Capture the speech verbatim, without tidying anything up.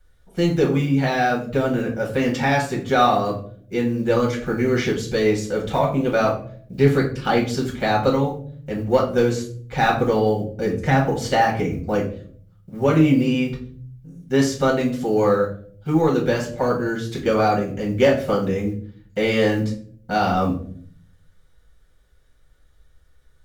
think that we have done a, a fantastic job in the entrepreneurship space of talking about different types of capital and what those capital uh, capital stacking, like what do you need this funding for, who are the best partners to go out and, and get funding, and um,